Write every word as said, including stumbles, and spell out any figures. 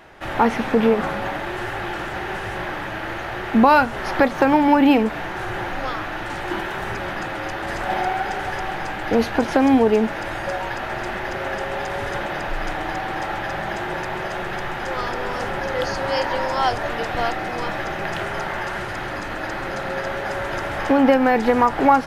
Hai să fugim. Bă, sper să nu murim. Eu sper să nu murim. Trebuie să mergem altului pe acum. Unde mergem acum?